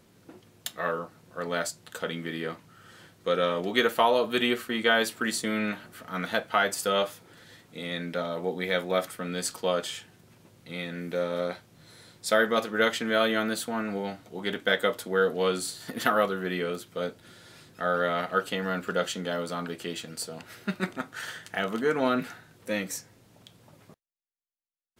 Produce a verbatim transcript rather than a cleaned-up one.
our our last cutting video. But uh, we'll get a follow-up video for you guys pretty soon on the het pied stuff and uh, what we have left from this clutch. And uh, sorry about the production value on this one. We'll we'll get it back up to where it was in our other videos. But our uh, our camera and production guy was on vacation, so have a good one. Thanks.